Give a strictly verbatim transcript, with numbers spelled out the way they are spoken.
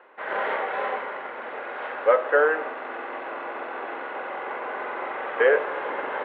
Left turn. Hit.